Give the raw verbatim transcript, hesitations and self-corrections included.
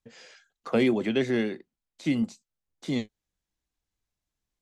可以，我觉得是近近